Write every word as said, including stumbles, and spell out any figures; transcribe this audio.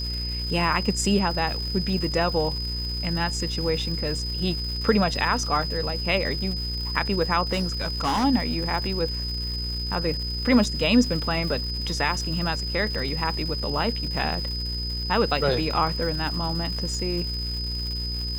Yeah, I could see how that would be the devil in that situation because he pretty much asked Arthur, like, hey, are you happy with how things have gone? Are you happy with how they pretty much the game's been playing, but just asking him as a character, are you happy with the life you've had? I would like right. to be Arthur in that moment to see.